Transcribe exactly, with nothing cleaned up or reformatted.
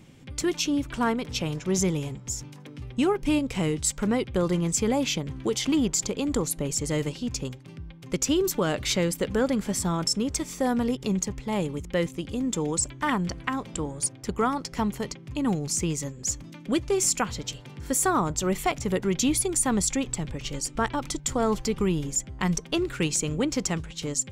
to achieve climate change resilience. European codes promote building insulation, which leads to indoor spaces overheating. The team's work shows that building facades need to thermally interplay with both the indoors and outdoors to grant comfort in all seasons. With this strategy, facades are effective at reducing summer street temperatures by up to twelve degrees and increasing winter temperatures